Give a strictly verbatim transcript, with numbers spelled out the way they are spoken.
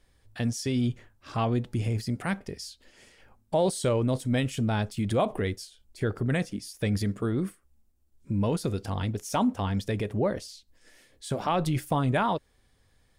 and see how it behaves in practice. Also, not to mention that you do upgrades to your Kubernetes. Things improve most of the time, but sometimes they get worse. So how do you find out?